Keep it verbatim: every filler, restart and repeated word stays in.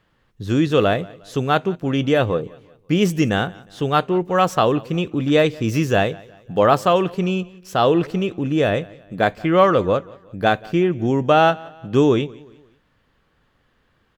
জুই জ্বলাই চুঙাটো পুৰি দিয়া হয় পিছদিনা চুঙাটোৰ পৰা চাউলখিনি উলিয়াই সিজি যায় বৰা চাউলখিনি চাউলখিনি উলিয়াই গাখীৰৰ লগত গাখীৰ গুৰ বা দৈ